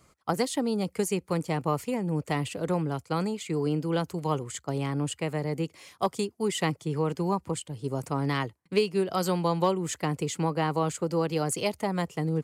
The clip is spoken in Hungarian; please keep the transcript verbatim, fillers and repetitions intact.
Az események középpontjába a félnótás, romlatlan és jóindulatú Valuska János keveredik, aki újságkihordó a postahivatalnál. Végül azonban Valuskát is magával sodorja az értelmetlenül